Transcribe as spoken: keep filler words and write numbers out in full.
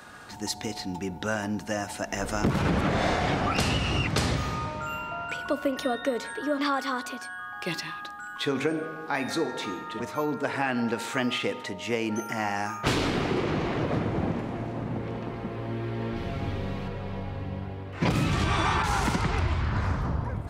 to this pit and be burned there forever? People think you are good, but you are hard-hearted. Get out. Children, I exhort you to withhold the hand of friendship to Jane Eyre.